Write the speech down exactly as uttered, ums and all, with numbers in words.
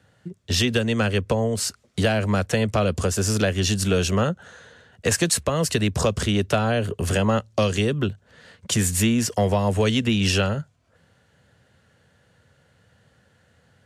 J'ai donné ma réponse hier matin par le processus de la Régie du logement. Est-ce que tu penses qu'il y a des propriétaires vraiment horribles qui se disent on va envoyer des gens